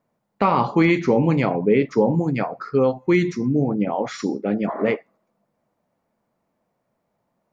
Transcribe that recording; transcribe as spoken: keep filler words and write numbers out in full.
大灰啄木鸟为啄木鸟科灰啄木鸟属的鸟类。